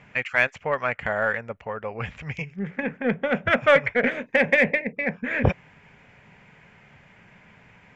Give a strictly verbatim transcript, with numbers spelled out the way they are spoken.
I transport my car in the portal with me. Okay.